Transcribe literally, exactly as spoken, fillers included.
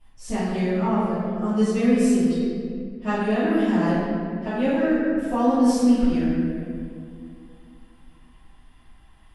sat here often on this very seat. Have you ever had, have you ever fallen asleep here?